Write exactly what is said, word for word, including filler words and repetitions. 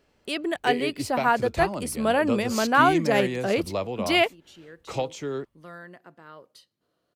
इब्न अलीक शहादतक स्मरण में मनाओल जाइत अछि जे